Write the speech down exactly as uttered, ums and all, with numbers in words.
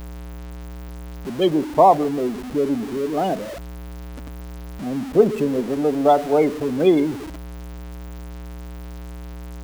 The biggest problem is getting to Atlanta. And preaching is a little that way for me.